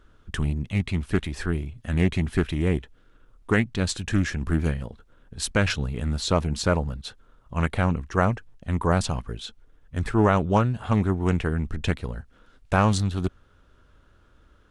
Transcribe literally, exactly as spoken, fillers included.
Between eighteen fifty-three and eighteen fifty-eight, great destitution prevailed, especially in the southern settlements, on account of drought and grasshoppers, and throughout one hunger winter in particular, thousands of the